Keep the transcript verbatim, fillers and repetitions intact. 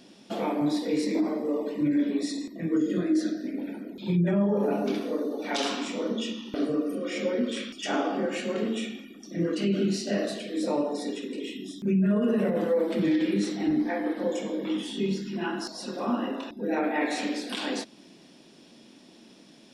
problems facing our rural communities, and we're doing something about it. We know about the affordable housing shortage, the workforce shortage, child care shortage, and we're taking steps to resolve the situations. We know that our rural communities and agricultural industries cannot survive without access to high